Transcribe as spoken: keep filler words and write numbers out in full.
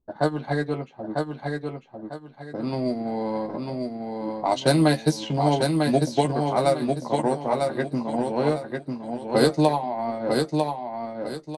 حابب الحاجة دي والّا مش حاببها، حابب الحاجة دي والّا مش حاببها، حابب الحاجة دي لإنه إنه عشان ما يحسّش إن هو عشان ما يحسّش إن مُجبر هو على عشان ما يحسّش إن القرارات هو وعلى على الحاجات من وهو المُجبرات على صغير، الحاجات من وهو صغير، فيطلع فيطلع فيطلع